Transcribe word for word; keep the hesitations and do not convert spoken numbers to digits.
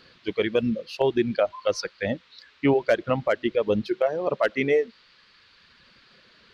जो करीबन सौ दिन का कह सकते हैं कि वो कार्यक्रम पार्टी का बन चुका है और पार्टी ने